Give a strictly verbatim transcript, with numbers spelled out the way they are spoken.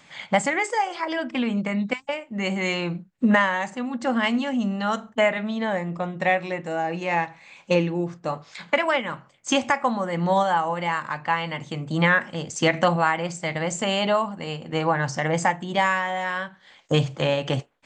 La cerveza es algo que lo intenté desde, nada, hace muchos años y no termino de encontrarle todavía el gusto. Pero bueno, sí está como de moda ahora acá en Argentina, eh, ciertos bares cerveceros de, de, bueno, cerveza tirada, este, que